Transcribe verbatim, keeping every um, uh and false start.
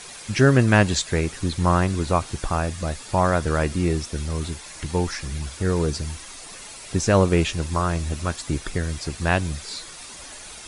The German magistrate, whose mind was occupied by far other ideas than those of devotion and heroism, this elevation of mind had much the appearance of madness.